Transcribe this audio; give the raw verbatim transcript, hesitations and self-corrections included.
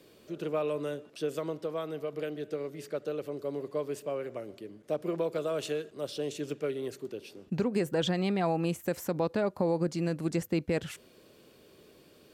utrwalony przez zamontowany w obrębie torowiska telefon komórkowy z powerbankiem. Ta próba okazała się na szczęście zupełnie nieskuteczna. Drugie zdarzenie miało miejsce w sobotę około godziny dwudziestej pierwszej.